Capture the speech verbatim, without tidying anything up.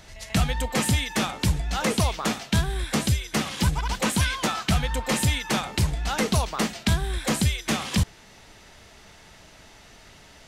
Dame tu cosita. Ay, toma. Cosita. Cosita. Dame tu cosita. Ay, toma.